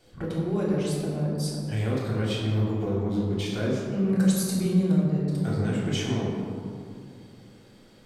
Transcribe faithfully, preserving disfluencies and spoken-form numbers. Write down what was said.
По-другое даже становится. А я вот, короче, не могу под музыку читать. Мне кажется, тебе и не надо этого. А знаешь почему?